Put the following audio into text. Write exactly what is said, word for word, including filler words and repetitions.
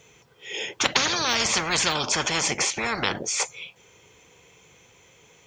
To analyze the results of his experiments,